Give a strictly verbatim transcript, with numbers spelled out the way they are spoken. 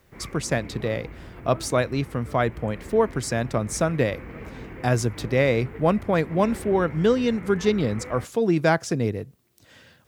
six percent today, up slightly from five point four percent on Sunday. As of today, one point one four million Virginians are fully vaccinated.